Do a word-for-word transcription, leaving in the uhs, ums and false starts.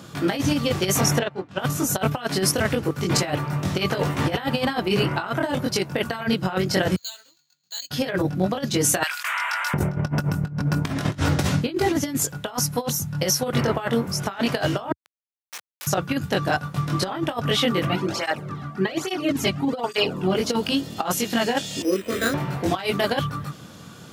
Nigeria దేశస్తులకు drugs సరఫరా చేస్తున్నట్టు గుర్తించారు. దీంతో ఎలాగైనా వీరి ఆగడాలకు చెక్ పెట్టాలని భావించిన అధికారులు తనిఖీలను ముమ్మరం చేశారు. ఇంటెలిజెన్స్ టాస్క్ ఫోర్స్ ఎస్ఓటీతో పాటు స్థానిక లా సంయుక్తంగా జాయింట్ ఆపరేషన్ నిర్వహించారు. నైజీరియన్స్ ఎక్కువగా ఉండే మోరిచౌకి, ఆసిఫ్ నగర్, గోల్కొండ, హుమాయూన్ నగర్,